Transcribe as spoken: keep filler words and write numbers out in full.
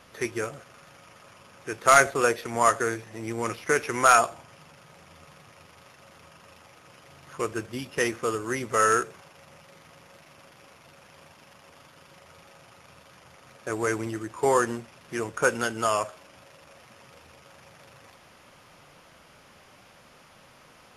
take your, your time selection markers and you want to stretch them out for the decay for the reverb. That way when you're recording, you don't cut nothing off.